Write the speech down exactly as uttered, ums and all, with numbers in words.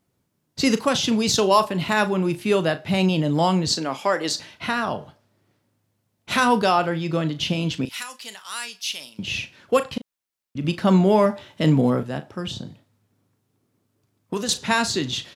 See, the question we so often have when we feel that panging and longness in our heart is, how? How, God, are you going to change me? How can I change? What can I do to become more and more of that person? Well, this passage